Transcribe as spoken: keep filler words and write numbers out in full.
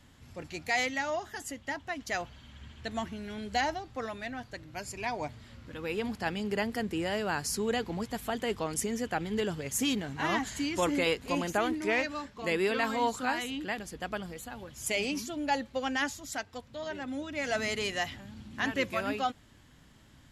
porque cae la hoja, se tapa y chao. Estamos inundados por lo menos hasta que pase el agua. Pero veíamos también gran cantidad de basura, como esta falta de conciencia también de los vecinos, ¿no? Ah, sí, porque sí, comentaban que debido a las hojas, ahí, claro, se tapan los desagües. Se uh-huh. hizo un galponazo, sacó toda sí. la mugre a la vereda. Ah, Antes claro, de poner